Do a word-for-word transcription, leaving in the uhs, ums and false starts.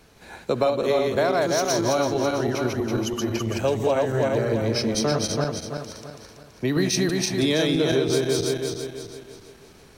about a Baptist revival preacher preaching a hellfire and damnation sermon. He reached the end of his